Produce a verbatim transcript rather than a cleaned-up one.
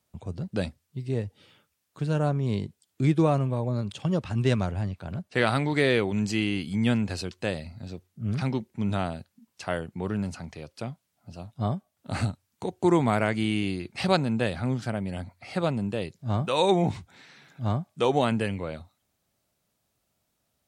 않거든. 네. 이게 그 사람이 의도하는 거하고는 전혀 반대의 말을 하니까는. 제가 한국에 온 지 이 년 됐을 때, 그래서 음? 한국 문화 잘 모르는 상태였죠. 그래서 어? 거꾸로 말하기 해봤는데 한국 사람이랑 해봤는데 어? 너무 어? 너무 안 되는 거예요.